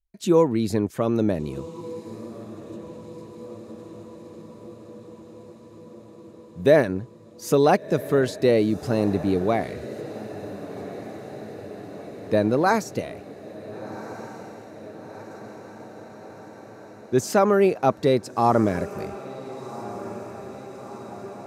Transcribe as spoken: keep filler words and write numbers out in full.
your reason from the menu. Then, select the first day you plan to be away. Then the last day. The summary updates automatically.